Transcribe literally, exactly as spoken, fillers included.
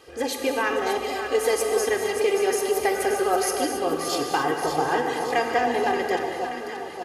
Zaśpiewamy zespół Srebrne Pierwiastki w tańcach dworskich, bo wsi bal to bal, prawda? My mamy tak...